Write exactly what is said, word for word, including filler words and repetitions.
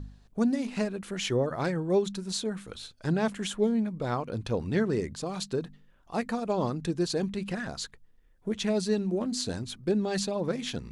When they headed for shore, I arose to the surface, and after swimming about until nearly exhausted, I caught on to this empty cask, which has in one sense been my salvation.